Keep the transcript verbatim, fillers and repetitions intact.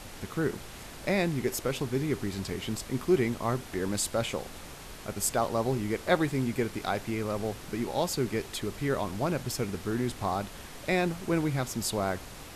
the crew. And you get special video presentations, including our Beermas special. At the Stout level, you get everything you get at the I P A level, but you also get to appear on one episode of the Brew News Pod, and when we have some swag,